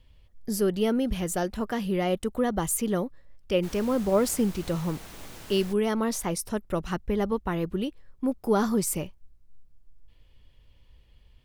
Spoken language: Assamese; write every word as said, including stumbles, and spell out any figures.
যদি আমি ভেজাল থকা হীৰা এটুকুৰা বাছি লওঁ তেন্তে মই বৰ চিন্তিত হ'ম। এইবোৰে আমাৰ স্বাস্থ্যত প্ৰভাৱ পেলাব পাৰে বুলি মোক কোৱা হৈছে।